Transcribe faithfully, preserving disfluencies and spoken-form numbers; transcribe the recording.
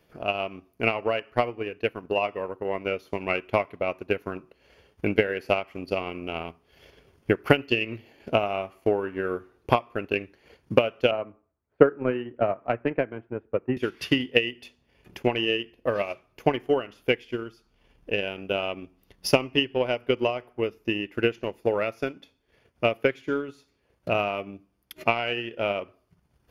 Um, and I'll write probably a different blog article on this when I talk about the different and various options on uh, your printing uh, for your pop printing. But um, certainly, uh, I think I mentioned this, but these are T eight twenty-eight or uh, twenty-four inch fixtures, and um, some people have good luck with the traditional fluorescent uh, fixtures. Um, I uh,